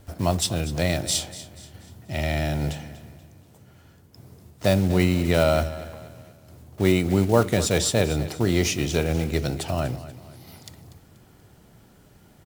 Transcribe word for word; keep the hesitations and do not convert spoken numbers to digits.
months in advance. And then we, uh, we, we work, as I said, in three issues at any given time.